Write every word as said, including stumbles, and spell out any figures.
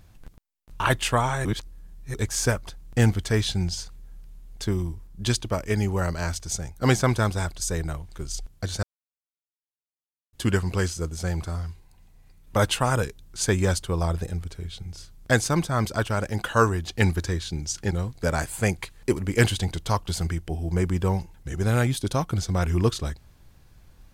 I try to accept invitations to just about anywhere I'm asked to sing. I mean, sometimes I have to say no because I just have two different places at the same time. But I try to say yes to a lot of the invitations. And sometimes I try to encourage invitations, you know, that I think it would be interesting to talk to some people who maybe don't, maybe they're not used to talking to somebody who looks like.